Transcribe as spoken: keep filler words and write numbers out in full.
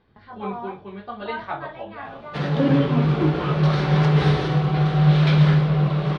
คุณคุณคุณไม่ต้องมาเล่นขับกับผมแล้ว